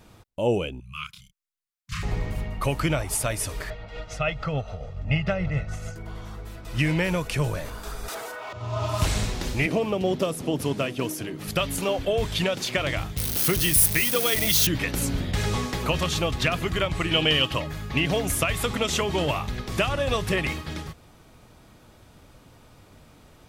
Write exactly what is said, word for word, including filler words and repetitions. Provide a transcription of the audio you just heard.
オーエン・マキ、国内最速最高峰に大レース、夢の共演。日本のモータースポーツを代表するふたつの大きな力が富士スピードウェイに集結。今年のジャフグランプリの名誉と日本最速の称号は誰の手に。